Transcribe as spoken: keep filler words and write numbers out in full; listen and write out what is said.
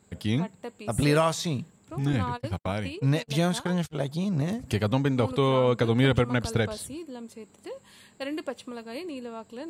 Εκεί. Θα πληρώσει. Ναι, θα πάρει. Ναι, δυόμισι χρόνια φυλακή, ναι. Και εκατόν πενήντα οκτώ εκατομμύρια πρέπει να επιστρέψει.